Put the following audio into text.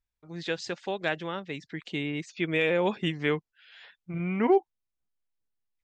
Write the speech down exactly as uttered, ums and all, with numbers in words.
Alguns dias se afogar de uma vez, porque esse filme é horrível. Nu!